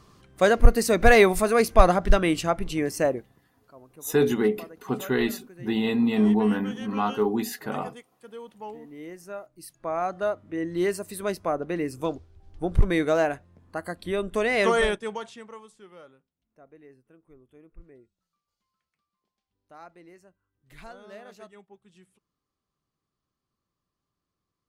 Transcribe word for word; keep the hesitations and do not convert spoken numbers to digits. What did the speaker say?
Faz a proteção aí. Pera aí, eu vou fazer uma espada rapidamente, rapidinho, é sério. Calma, que eu vou Sedgwick portrays the Indian woman Magawiska. Cadê, cadê outro baú? Beleza, espada, beleza, fiz uma espada, beleza, vamos. Vamos pro meio, galera. Taca aqui, eu não tô nem aí. Tô aí, eu tenho botinha pra você, velho. Tá, beleza, tranquilo, tô indo pro meio. Tá, beleza. Galera, ah, já... peguei um pouco de...